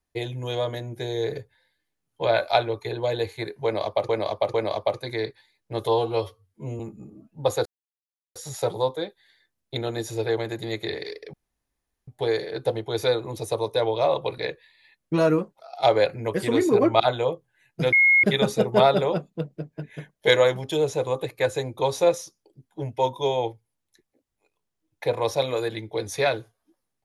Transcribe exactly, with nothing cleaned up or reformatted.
él nuevamente, o a, a lo que él va a elegir. Bueno, aparte, bueno, aparte, bueno, aparte que no todos los mm, va a ser sacerdote y no necesariamente tiene que, puede, también puede ser un sacerdote abogado, porque, Claro. a ver, no Eso quiero mismo, ser igual. malo, no quiero ser malo, pero hay muchos sacerdotes que hacen cosas un poco que rozan lo delincuencial.